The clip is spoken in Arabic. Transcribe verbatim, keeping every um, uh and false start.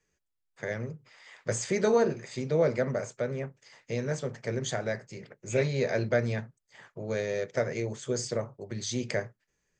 فاهمني؟ بس في دول في دول جنب اسبانيا، هي الناس ما بتتكلمش عليها كتير، زي البانيا وبتاع ايه وسويسرا وبلجيكا.